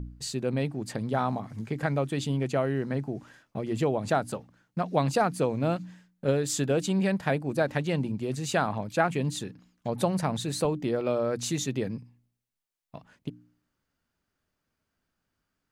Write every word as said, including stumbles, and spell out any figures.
使得美股承压嘛，你可以看到最新一个交易日美股、哦、也就往下走。那往下走呢，呃，使得今天台股在台积电领跌之下，哦、加权指、哦、中场是收跌了七十点。哦